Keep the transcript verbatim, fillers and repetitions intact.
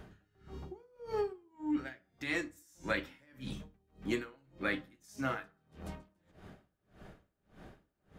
woo, like dense, like heavy, you know, like it's not,